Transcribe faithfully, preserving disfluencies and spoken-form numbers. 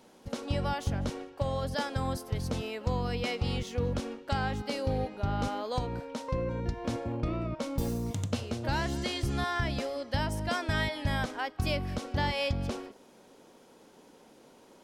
Не ваша Коза Ностра, с него я вижу каждый уголок. И каждый знаю досконально от тех до этих.